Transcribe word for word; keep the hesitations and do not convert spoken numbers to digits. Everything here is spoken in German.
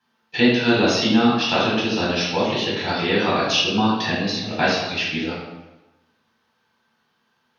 Petr Lassina startete seine sportliche Karriere als Schwimmer, Tennis- und Eishockeyspieler.